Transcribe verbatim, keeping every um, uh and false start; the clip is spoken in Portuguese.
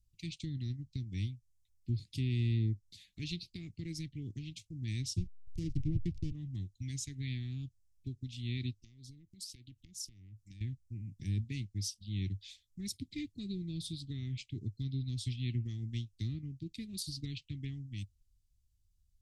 questionando também, porque a gente tá, por exemplo, a gente começa, por exemplo, uma pessoa normal começa a ganhar pouco dinheiro e tal, ela consegue passar, né, com, é, bem com esse dinheiro. Mas por que quando nossos gastos, quando o nosso dinheiro vai aumentando, por que nossos gastos também aumentam?